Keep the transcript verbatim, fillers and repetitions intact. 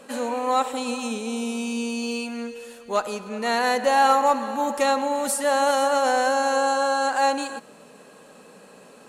الرحيم وإذ نادى ربك موسى أن